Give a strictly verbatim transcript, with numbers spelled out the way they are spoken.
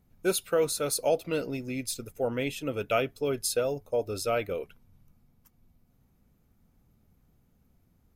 This process ultimately leads to the formation of a diploid cell called a zygote.